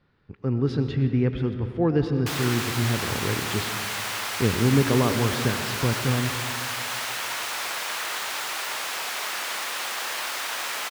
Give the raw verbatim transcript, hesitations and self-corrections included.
and listen to the episodes before this in the series if you haven't already. Just, it will make a lot more sense. But, um,